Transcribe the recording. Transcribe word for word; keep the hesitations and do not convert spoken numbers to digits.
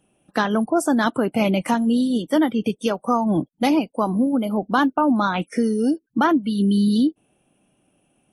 การลงโฆษณาเผยแพร่ในครั้งนี้เจ้าหน้าที่ที่เกี่ยวข้องได้ให้ความรู้ในหกบ้านเป้าหมายคือบ้านบีมี